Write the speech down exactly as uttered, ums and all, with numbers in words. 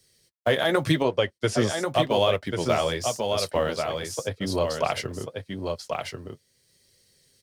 I, I know people like this is I, I know people, up a lot like, of people's alleys up a lot of people's alleys if you love slasher movies if you love slasher movies